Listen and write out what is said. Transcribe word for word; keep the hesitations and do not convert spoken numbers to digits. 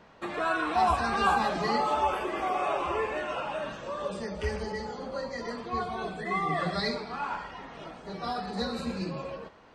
certeza que não estou entendendo o que ele fala. Mas aí, eu estava dizendo o seguinte.